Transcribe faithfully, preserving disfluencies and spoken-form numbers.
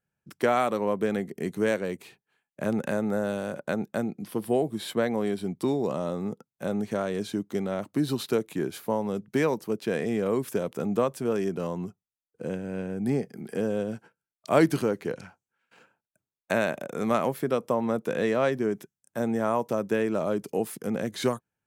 het kader waarbinnen ik, ik werk. En, en, uh, en, en vervolgens zwengel je zo'n tool aan en ga je zoeken naar puzzelstukjes van het beeld wat je in je hoofd hebt. En dat wil je dan uh, nee, uh, uitdrukken. Uh, maar of je dat dan met de A I doet en je haalt daar delen uit of een exact